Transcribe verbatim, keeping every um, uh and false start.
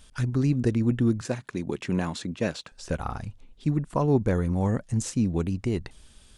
"I believe that he would do exactly what you now suggest," said I. "He would follow Barrymore and see what he did."